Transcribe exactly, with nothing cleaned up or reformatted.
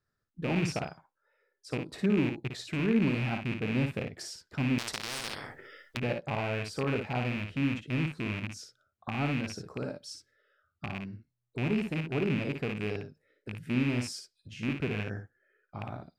domicile. So two extremely happy benefics coming together that are sort of having a huge influence on this eclipse. Um, what do you think? What do you make of the the Venus Jupiter uh,